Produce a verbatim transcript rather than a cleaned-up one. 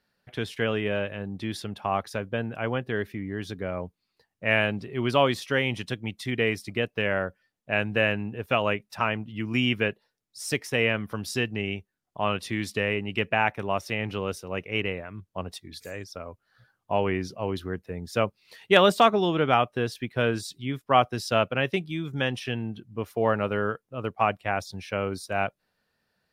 to Australia and do some talks. I've been, I went there a few years ago, and it was always strange. It took me two days to get there, and then it felt like time. You leave at six a.m. from Sydney on a Tuesday, and you get back in Los Angeles at like eight a.m. on a Tuesday. So always, always weird things. So yeah, let's talk a little bit about this, because you've brought this up, and I think you've mentioned before in other, other podcasts and shows that